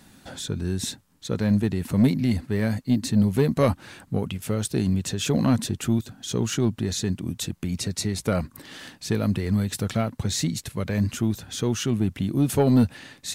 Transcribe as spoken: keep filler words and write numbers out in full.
Således Sådan vil det formentlig være indtil november, hvor de første invitationer til Truth Social bliver sendt ud til beta-tester. Selvom det endnu ikke står klart præcist, hvordan Truth Social vil blive udformet,